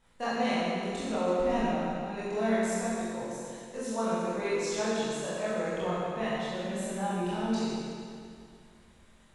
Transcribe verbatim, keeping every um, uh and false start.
That man with the two dollar Panama and the glaring spectacles is one of the greatest judges that ever adorned a bench of a Missinaba county.